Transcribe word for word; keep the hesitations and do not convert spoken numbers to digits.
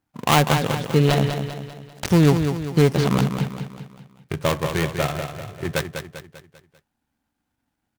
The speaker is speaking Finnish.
aika silleen suju siitä semmoinen. Sitten alkoi siitä ite, ite, ite, ite, ite.